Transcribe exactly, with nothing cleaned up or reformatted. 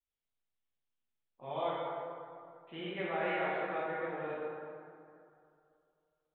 और ठीक है भाई, आपसे बात करके बहुत